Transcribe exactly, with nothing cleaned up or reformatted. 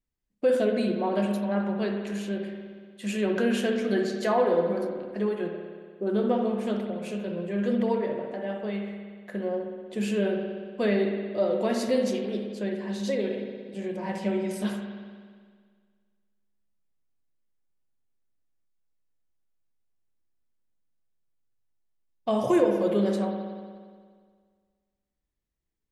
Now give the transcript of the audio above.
会很礼貌，但是从来不会就是就是有更深处的交流或者怎么样，他就会觉得伦敦办公室的同事可能就是更多元吧，大家会可能就是会呃关系更紧密，所以他是这个原因，就觉得还挺有意思的。呃，会有合作的项目。